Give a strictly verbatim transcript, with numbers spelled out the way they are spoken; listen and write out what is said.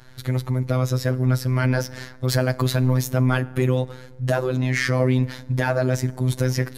que nos comentabas hace algunas semanas. O sea, la cosa no está mal, pero dado el nearshoring, dada la circunstancia actual,